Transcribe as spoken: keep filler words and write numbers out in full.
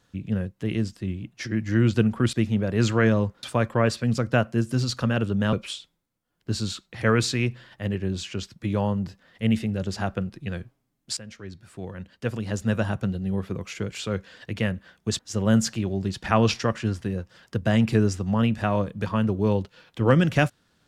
You know, there is the Jews didn't crucify, speaking about Israel, crucify Christ, things like that. This, this has come out of the mouths. This is heresy, and it is just beyond anything that has happened, you know, centuries before, and definitely has never happened in the Orthodox Church. So again, with Zelensky, all these power structures, the the bankers, the money power behind the world, the Roman Catholic